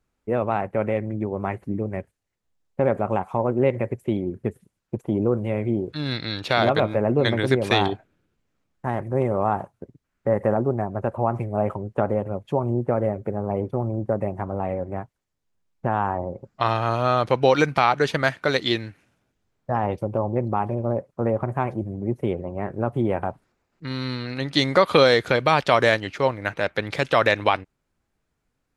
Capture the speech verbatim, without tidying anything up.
ที่แบบว่าจอร์แดนมีอยู่ประมาณกี่รุ่นเนี่ยถ้าแบบหลักๆเขาก็เล่นกันสิบสี่สิบสิบสี่รุ่นใช่ไหมพี่อืมอืมใช่เป็นแล้วแบบแต่ละรุ่นหนึ่งมันถึงสิบสี่ก็มีแบบว่าใช่มันก็มีแบบว่าแต่แต่ละรุ่นน่ะมันสะท้อนถึงอะไรของจอร์แดนแบบช่วงนี้จอร์แดนเป็นอะไรช่วงนี้จอร์แดนทำอะไรแบบเนี้ยใช่อ่าเพอโบ๊ทเล่นบาสด้วยใช่ไหมก็เลยอิน ใช่ส่วนตัวผมเล่นบาสด้วยก็เลยก็เลยค่อนข้างอินวิเศษอะไรเงี้ยแล้วพี่อะครับอืมจริงๆก็เคยเคยบ้าจอร์แดนอยู่ช่วงหนึ่งนะแต่เป็นแค่จอร์แดนวัน